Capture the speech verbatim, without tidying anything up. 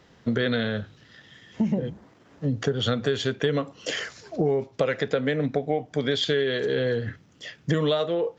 También eh, interesante ese tema, o para que también un poco pudiese, eh, de un lado,